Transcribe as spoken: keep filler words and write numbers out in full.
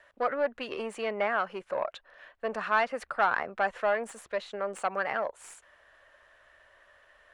What would be easier now, he thought, than to hide his crime by throwing suspicion on someone else?